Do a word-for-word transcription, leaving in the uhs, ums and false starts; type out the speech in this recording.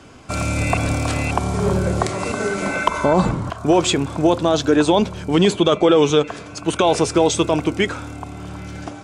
О, в общем, вот наш горизонт. Вниз туда Коля уже спускался, сказал, что там тупик.